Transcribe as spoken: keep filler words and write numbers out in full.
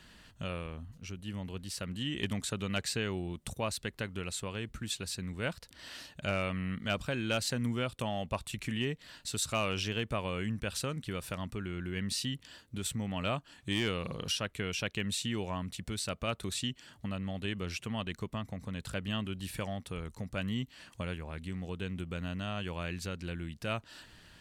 euh, jeudi, vendredi, samedi. Et donc, ça donne accès aux trois spectacles de la soirée, plus la scène ouverte. Euh, mais après, la scène ouverte en particulier, ce sera géré par une personne qui va faire un peu le, le M C de ce moment-là. Et euh, chaque, chaque M C aura un petit peu sa patte aussi. On a demandé bah, justement à des copains qu'on connaît très bien de différentes euh, compagnies. Voilà, il y aura Guillaume Roden de Banana, il y aura Elsa de la Loïta.